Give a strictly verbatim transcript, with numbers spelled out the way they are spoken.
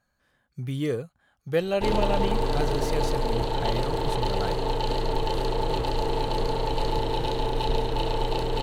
बियो वेल्लारीमालानि हाजो सेर-सेरनि हायेनाव फसंजानाय।